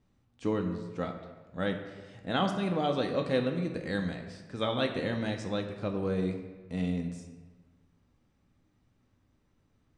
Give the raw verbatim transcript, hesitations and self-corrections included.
Jordans dropped, right? And I was thinking about, I was like, okay, let me get the Air Max, because I like the Air Max, I like the colorway, and